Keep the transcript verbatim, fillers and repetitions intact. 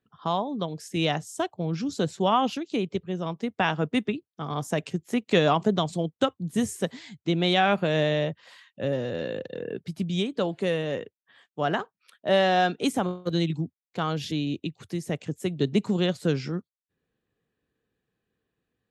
Hall. Donc, c'est à ça qu'on joue ce soir. Jeu qui a été présenté par Pépé dans sa critique, euh, en fait, dans son top dix des meilleurs euh, euh, P T B A. Donc, euh, voilà. Euh, et ça m'a donné le goût, quand j'ai écouté sa critique, de découvrir ce jeu.